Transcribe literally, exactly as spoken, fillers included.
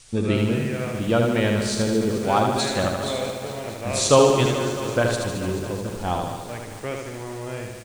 The demon, the young man ascended a flight of steps, and so entered the vestibule of the palace.